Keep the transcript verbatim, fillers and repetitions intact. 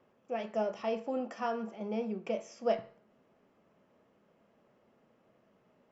like a typhoon comes and then you get swept